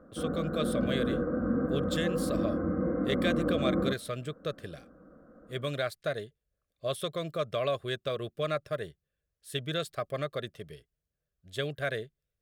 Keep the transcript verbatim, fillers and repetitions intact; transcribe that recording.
ଅଶୋକଙ୍କ ସମୟରେ ଉଜ୍ଜୈନ ସହ ଏକାଧିକ ମାର୍ଗରେ ସଂଯୁକ୍ତ ଥିଲା ଏବଂ ରାସ୍ତାରେ ଅଶୋକଙ୍କ ଦଳ ହୁଏତ ରୂପନାଥରେ ଶିବିର ସ୍ଥାପନ କରିଥିବେ, ଯେଉଁଠାରେ